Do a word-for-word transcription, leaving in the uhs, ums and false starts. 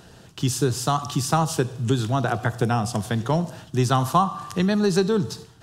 qui, se sent, qui sentent ce besoin d'appartenance, en fin de compte, les enfants et même les adultes.